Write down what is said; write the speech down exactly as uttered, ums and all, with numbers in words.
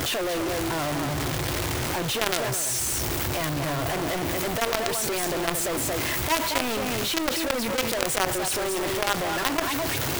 Chilean um, are generous, and, uh, and, and, and they'll understand, and they'll say, say that Jane, she looks really ridiculous out there swinging a club, and I hope